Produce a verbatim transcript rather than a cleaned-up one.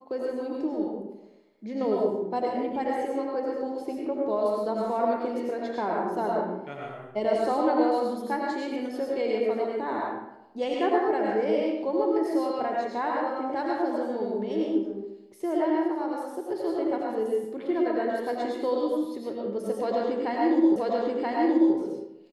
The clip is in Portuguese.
coisa muito, de novo, pare- me parecia uma coisa um pouco sem propósito, da forma que eles praticavam, sabe? Aham. Era só um negócio dos cativos, não sei o quê. E eu falei, tá. E aí dava pra ver que como a pessoa praticava, ela tentava fazer um movimento que você olhava e falava, se essa pessoa tentar fazer isso, porque na verdade os cativos todos, se vo- você pode aplicar em línguas, pode aplicar em línguas.